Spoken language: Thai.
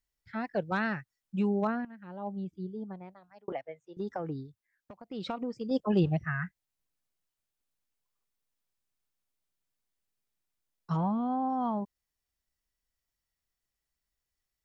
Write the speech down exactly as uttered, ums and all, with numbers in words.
ถ้าเกิดว่ายูว่างนะคะเรามีซีรีส์มาแนะนำให้ดูแหละเป็นซีรีส์เกาหลีปกติชอบดูซีรีส์เกาหลีไหมคะอ๋อ